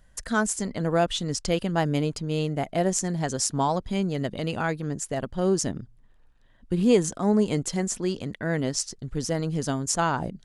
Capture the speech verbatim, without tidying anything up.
This constant interruption is taken by many to mean that Edison has a small opinion of any arguments that oppose him, but he is only intensely in earnest in presenting his own side.